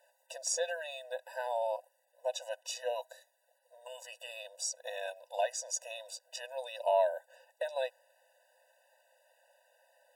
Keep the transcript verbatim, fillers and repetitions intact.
considering how much of a joke movie games and licensed games generally are, and like,